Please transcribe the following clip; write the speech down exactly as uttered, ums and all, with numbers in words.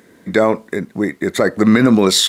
don't, it, we, it's like the minimalist